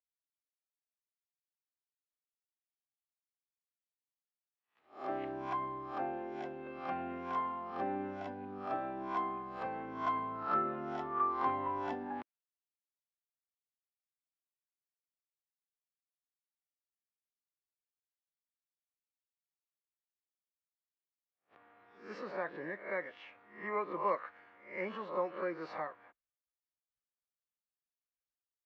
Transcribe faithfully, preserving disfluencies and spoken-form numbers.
This is Doctor Nick Begich. He wrote the book, Angels Don't Play This Harp.